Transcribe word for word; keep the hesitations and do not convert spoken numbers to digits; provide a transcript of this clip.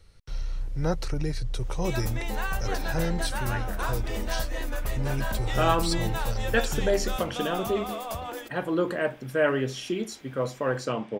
Not related to coding, but hands-free coders need to have um, some fun. That's the basic functionality. Have a look at the various sheets, because, for example,